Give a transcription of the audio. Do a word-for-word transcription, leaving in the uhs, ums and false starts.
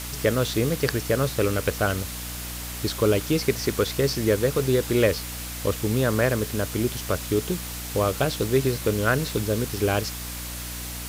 Χριστιανός είμαι και χριστιανός θέλω να πεθάνω. Τις κολακίες και τις υποσχέσεις διαδέχονται οι απειλές, ώσπου μία μέρα με την απειλή του σπαθιού του, ο Αγάς οδήγησε τον Ιωάννη στο τζαμί της Λάρισας